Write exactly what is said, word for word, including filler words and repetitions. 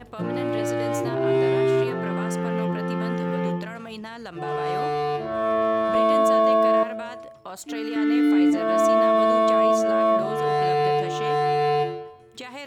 Permanent રેસિડેન્સના આંતરરાષ્ટ્રીય પ્રવાસ પરનો પ્રતિબંધ વધુ ત્રણ મહિના લંબાવાયો. બ્રિટન સાથે કરાર બાદ ઓસ્ટ્રેલિયાને ફાઇઝર રસીના વધુ ચાળીસ લાખ ડોઝ ઉપલબ્ધ થશે. જાહેર